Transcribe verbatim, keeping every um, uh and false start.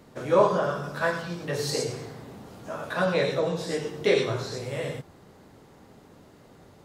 ယောဟန်အခန်းကြီးยี่สิบအခန်းငယ်三十တက်မှာဆိုရင်